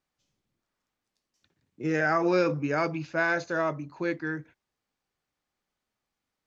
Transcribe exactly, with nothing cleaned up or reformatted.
Yeah, I will be. I'll be faster. I'll be quicker.